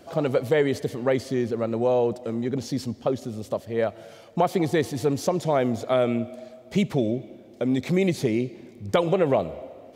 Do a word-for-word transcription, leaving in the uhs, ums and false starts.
kind of at various different races around the world. Um, you're going to see some posters and stuff here. My thing is this, is um, sometimes um, people in the community don't want to run.